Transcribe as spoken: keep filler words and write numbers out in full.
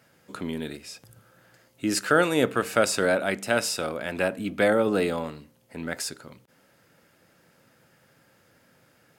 communities. He is currently a professor at ITESO and at Ibero León in Mexico.